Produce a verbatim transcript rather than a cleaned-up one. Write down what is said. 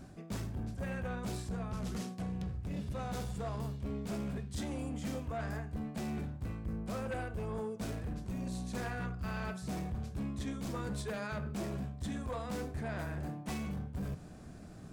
Then I'm sorry if I thought I'd change your mind, but I know that this time I've seen too much, I've been too unkind.